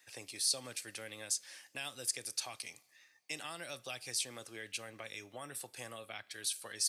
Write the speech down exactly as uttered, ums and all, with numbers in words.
Thank you so much for joining us. Now let's get to talking. In honor of Black History Month, we are joined by a wonderful panel of actors for a